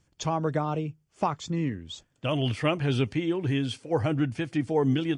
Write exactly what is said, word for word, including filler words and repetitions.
Tom Rigotti, Fox News. Donald Trump has appealed his four hundred fifty-four million